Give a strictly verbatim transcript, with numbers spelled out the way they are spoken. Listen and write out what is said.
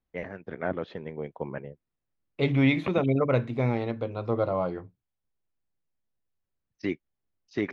es entrenarlo sin ningún inconveniente. El jiu-jitsu también lo practican ahí en el Bernardo Caraballo. Sí, sí,